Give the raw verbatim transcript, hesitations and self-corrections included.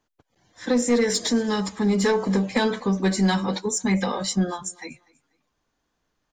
Fryzjer jest czynny od poniedziałku do piątku w godzinach od ósmej do osiemnastej.